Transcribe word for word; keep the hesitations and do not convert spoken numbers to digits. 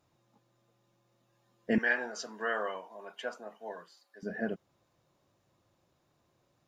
A man in a sombrero on a chestnut horse is ahead of